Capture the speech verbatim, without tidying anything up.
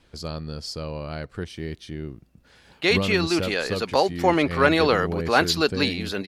on this, so I appreciate you. Gagia lutea is a bulb-forming perennial herb with lanceolate leaves and